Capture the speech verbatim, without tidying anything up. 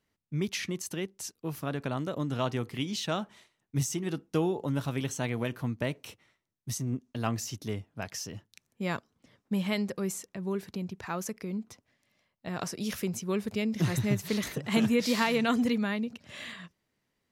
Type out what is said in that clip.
Mitschnittstritt auf Radio Galanda und Radio Grisha. Wir sind wieder da und man kann wirklich sagen, welcome back. Wir sind eine lange Zeit weg gewesen. Ja, wir haben uns eine wohlverdiente Pause gegönnt. Also ich finde sie wohlverdient. Ich weiss nicht, vielleicht habt ihr die eine andere Meinung.